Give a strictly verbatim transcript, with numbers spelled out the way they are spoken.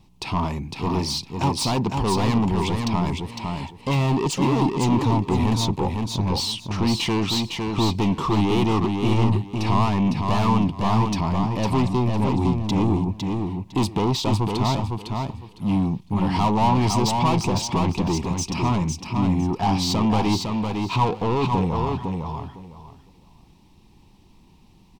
time. time. It is it outside is the parameters, parameters of, time. of time. And it's really it's incomprehensible, incomprehensible as creatures, creatures who have been created in, in time, time, bound by time. By everything time, that we do, do is based off of time. Off of time. You wonder, how long is this podcast going to be? That's time. time. You ask somebody, somebody how old they are.